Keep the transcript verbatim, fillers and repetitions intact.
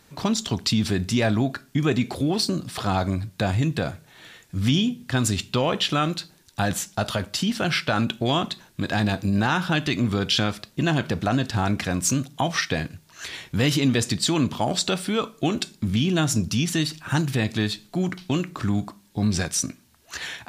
konstruktive Dialog über die großen Fragen dahinter. Wie kann sich Deutschland als attraktiver Standort mit einer nachhaltigen Wirtschaft innerhalb der planetaren Grenzen aufstellen? Welche Investitionen brauchst du dafür und wie lassen die sich handwerklich gut und klug umsetzen?